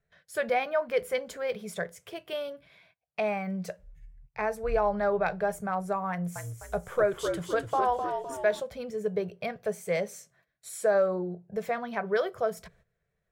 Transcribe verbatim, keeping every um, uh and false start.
So Daniel gets into it. He starts kicking. And as we all know about Gus Malzahn's approach to football, special teams is a big emphasis. So the family had really close ties.